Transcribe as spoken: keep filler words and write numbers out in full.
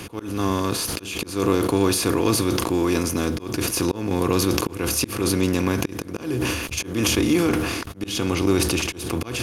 Прикольно з точки зору якогось розвитку, я не знаю, доти в цілому, розвитку гравців, розуміння мети і так далі, що більше ігор, більше можливості щось побачити.